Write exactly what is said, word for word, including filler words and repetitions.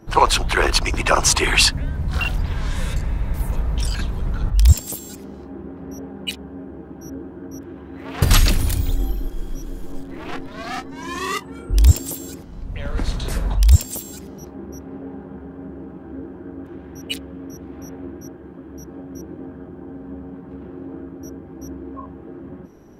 Want some threads? Meet me downstairs.